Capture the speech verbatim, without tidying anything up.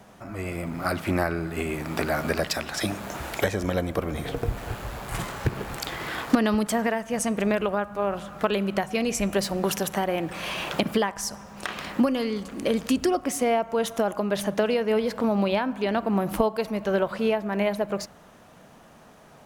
Eh, al final eh, de, la, de la charla. Sí. Gracias, Melanie, por venir. Bueno, muchas gracias en primer lugar por, por la invitación y siempre es un gusto estar en, en Flaxo. Bueno, el, el título que se ha puesto al conversatorio de hoy es como muy amplio, ¿no? Como enfoques, metodologías, maneras de aproximar